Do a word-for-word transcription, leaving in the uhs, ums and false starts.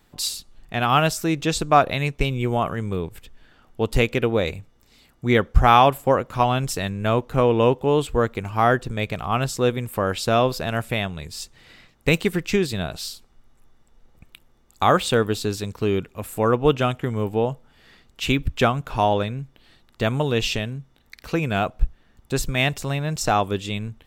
and honestly, just about anything you want removed. We'll take it away. We are proud Fort Collins and NoCo locals working hard to make an honest living for ourselves and our families. Thank you for choosing us. Our services include affordable junk removal, cheap junk hauling, demolition, cleanup, dismantling and salvaging,